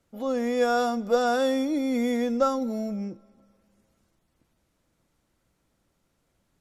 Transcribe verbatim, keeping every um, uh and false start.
قضي بينهم